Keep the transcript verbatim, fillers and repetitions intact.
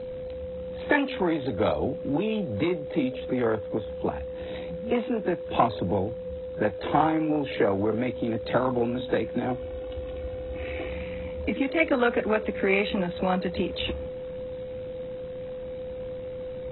Centuries ago, we did teach the Earth was flat. Isn't it possible that time will show we're making a terrible mistake now? If you take a look at what the creationists want to teach,